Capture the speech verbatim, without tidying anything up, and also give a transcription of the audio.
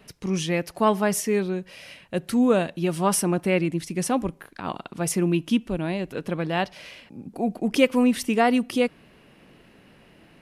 projeto, qual vai ser a tua e a vossa matéria de investigação, porque vai ser uma equipa, não é, a, a trabalhar, o, o que é que vão investigar e o que é